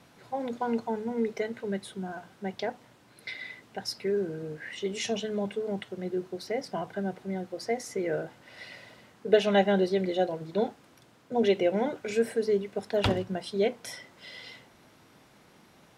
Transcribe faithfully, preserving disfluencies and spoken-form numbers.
grande, grande, grande longue mitaine pour mettre sous ma, ma cape. Parce que euh, j'ai dû changer le manteau entre mes deux grossesses, enfin après ma première grossesse, et euh, bah, j'en avais un deuxième déjà dans le bidon. Donc j'étais ronde, je faisais du portage avec ma fillette.